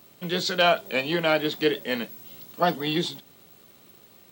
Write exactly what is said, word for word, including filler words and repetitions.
Just sit out and you and I just get it in it. Like we used to do.